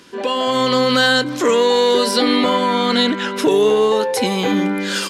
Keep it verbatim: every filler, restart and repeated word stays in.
Born on that frozen morning, fourteen.